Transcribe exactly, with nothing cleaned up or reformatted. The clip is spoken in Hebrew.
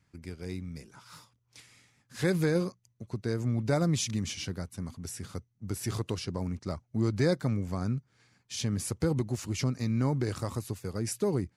גרי מלח. חבר, הוא כותב, מודע למשגים ששגה צמח בשיחת, בשיחתו שבה הוא נתלה. הוא יודע כמובן שמספר בגוף ראשון אינו בהכרח הסופר ההיסטורי.